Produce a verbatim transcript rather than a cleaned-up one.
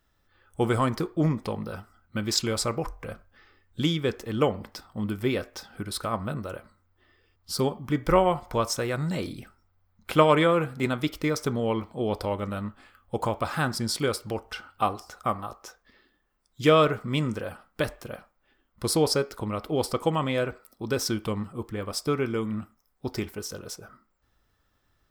Och vi har inte ont om det, men vi slösar bort det. Livet är långt om du vet hur du ska använda det. Så bli bra på att säga nej. Klargör dina viktigaste mål och åtaganden och kapa hänsynslöst bort allt annat. Gör mindre bättre. På så sätt kommer du att åstadkomma mer och dessutom uppleva större lugn och tillfredsställelse.